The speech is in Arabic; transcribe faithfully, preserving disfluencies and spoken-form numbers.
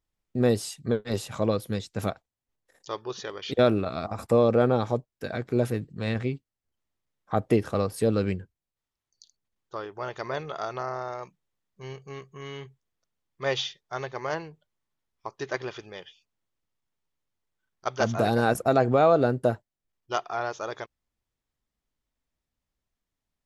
ماشي ماشي خلاص ماشي اتفقنا. طب بص يا باشا. يلا اختار انا، احط اكلة في دماغي. حطيت خلاص، يلا بينا. طيب وانا كمان انا م -م -م. ماشي انا كمان حطيت اكله في دماغي. ابدا ابدأ اسالك انا انا. اسألك بقى ولا انت؟ لا انا اسالك انا.